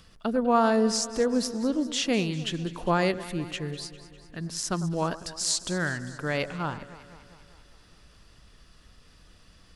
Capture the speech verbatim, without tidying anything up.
Otherwise, there was little change in the quiet features and somewhat stern gray eye.